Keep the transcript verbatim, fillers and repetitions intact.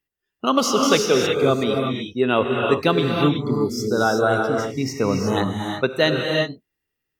It almost looks like those gummy, you know, the gummy root balls that I like. He's, he's still in that. But then